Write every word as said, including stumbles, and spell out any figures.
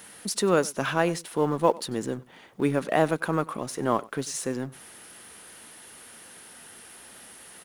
It's to us the highest form of optimism we have ever come across in art criticism.